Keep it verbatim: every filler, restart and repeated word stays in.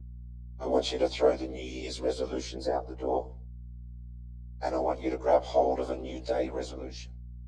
I want you to throw the New Year's resolutions out the door. And I want you to grab hold of a New Day resolution.